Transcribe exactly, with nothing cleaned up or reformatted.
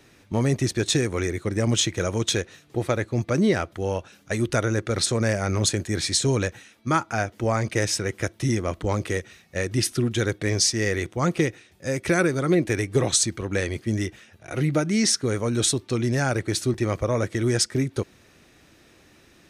Momenti spiacevoli, ricordiamoci che la voce può fare compagnia, può aiutare le persone a non sentirsi sole, ma eh, può anche essere cattiva, può anche eh, distruggere pensieri, può anche eh, creare veramente dei grossi problemi. Quindi ribadisco e voglio sottolineare quest'ultima parola che lui ha scritto: